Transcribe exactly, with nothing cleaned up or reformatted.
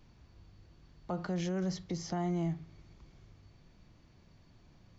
покажи расписание